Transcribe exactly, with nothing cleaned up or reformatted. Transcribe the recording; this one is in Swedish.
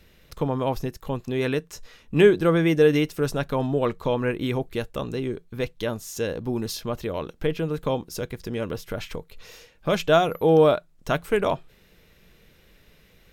komma med avsnitt kontinuerligt. Nu drar vi vidare dit för att snacka om målkameror i Hockeyettan. Det är ju veckans bonusmaterial. Patreon dot com, sök efter Mjölnbergs Trash Talk. Hörs där och tack för idag.